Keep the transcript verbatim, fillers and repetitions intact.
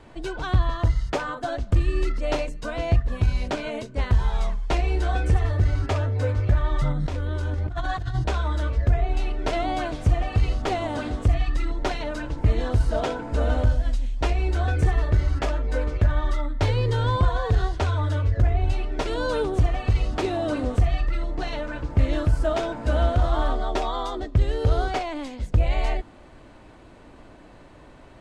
You are while the D J's breaking it down. Ain't no telling what we're gonna. I'm gonna break you and take you and take you where it feels so good. Ain't no telling what we're gonna. Ain't no I'm gonna break you and take you and take you where it feels so good. All I wanna do oh, yeah. is get